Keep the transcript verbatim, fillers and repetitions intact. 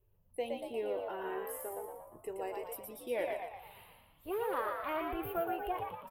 Thank you. I'm so delighted to be here. Yeah, and before we get